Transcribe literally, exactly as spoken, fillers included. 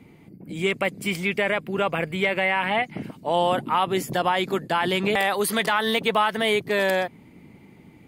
ये पच्चीस लीटर है, पूरा भर दिया गया है और अब इस दवाई को डालेंगे। उसमें डालने के बाद में एक